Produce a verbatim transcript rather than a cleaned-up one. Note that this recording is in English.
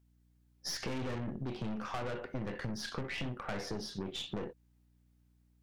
Skadden became caught up in the conscription crisis which split